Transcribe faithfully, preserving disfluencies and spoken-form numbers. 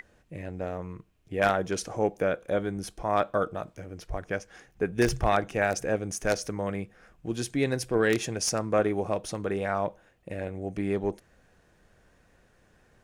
And um, yeah, I just hope that Evan's pod, or not Evan's podcast, that this podcast, Evan's testimony, will just be an inspiration to somebody, will help somebody out, and we'll be able to